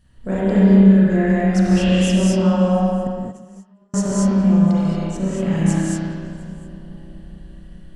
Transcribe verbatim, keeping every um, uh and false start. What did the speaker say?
Rendering very expression so well.